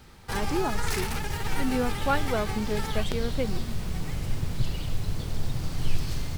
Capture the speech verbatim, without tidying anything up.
I do ask you, and you are quite welcome to express your opinion.